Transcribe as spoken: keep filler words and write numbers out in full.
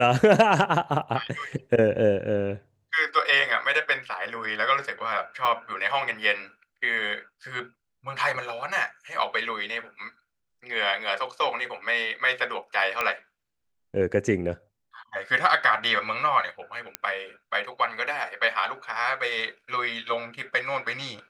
เหรอ สายลุย เออเออเออคือตัวเองอ่ะไม่ได้เป็นสายลุยแล้วก็รู้สึกว่าชอบอยู่ในห้องเย็นๆคือคือเมืองไทยมันร้อนอ่ะให้ออกไปลุยเนี่ยผมเหงื่อเหงื่อโซกๆนี่ผมไม่ไม่สะดวกใจเท่าไหร่เออก็จริงเนอะใช่คือถ้าอากาศดีแบบเมืองนอกเนี่ยผมให้ผมไปไปทุกวันก็ได้ไปหาลูกค้าไปลุยลงทริปไปโน่นไปนี่